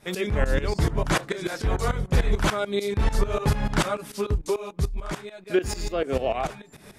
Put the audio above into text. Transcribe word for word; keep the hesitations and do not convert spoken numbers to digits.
And you know you don't give a fuck, cause that's your birthday. You find me in the club, bottle full of bub, look, mommy, I got this is like a lot.